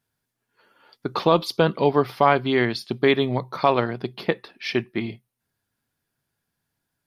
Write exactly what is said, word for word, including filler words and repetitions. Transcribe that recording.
The club spent over five years debating what colour the kit should be.